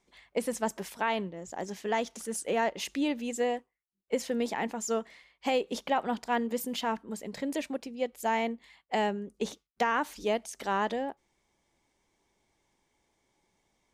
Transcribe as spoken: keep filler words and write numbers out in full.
ist es was Befreiendes. Also vielleicht ist es eher Spielwiese, ist für mich einfach so, hey, ich glaube noch dran, Wissenschaft muss intrinsisch motiviert sein. Ähm, ich darf jetzt gerade